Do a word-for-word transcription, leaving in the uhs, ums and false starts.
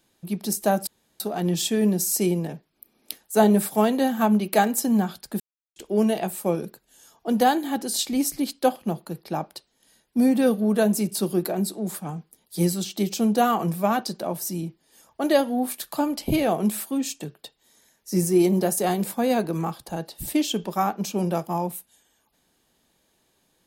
gibt es dazu eine schöne Szene. Seine Freunde haben die ganze Nacht gefischt, ohne Erfolg. Und dann hat es schließlich doch noch geklappt. Müde rudern sie zurück ans Ufer. Jesus steht schon da und wartet auf sie. Und er ruft, kommt her und frühstückt. Sie sehen, dass er ein Feuer gemacht hat. Fische braten schon darauf.